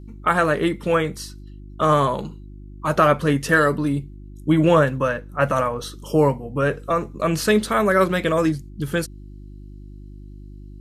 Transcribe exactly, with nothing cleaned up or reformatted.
I had like eight points. Um, I thought I played terribly. We won, but I thought I was horrible. But on, on the same time, like I was making all these defensive